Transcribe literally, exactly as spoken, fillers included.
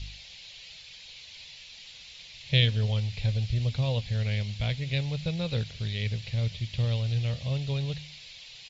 Hey everyone, Kevin P. McAuliffe here, and I am back again with another Creative Cow tutorial, and in our ongoing look